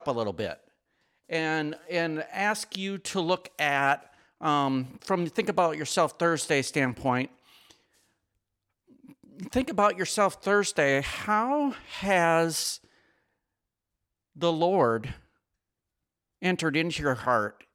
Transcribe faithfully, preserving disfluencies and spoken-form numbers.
a little bit and and ask you to look at, um, from think about yourself Thursday standpoint, think about yourself Thursday. How has the Lord entered into your heart